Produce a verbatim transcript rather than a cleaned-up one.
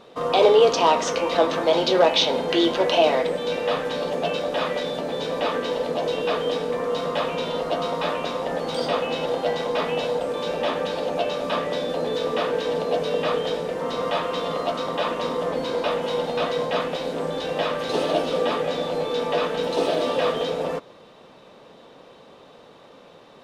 Enemy attacks can come from any direction. Be prepared.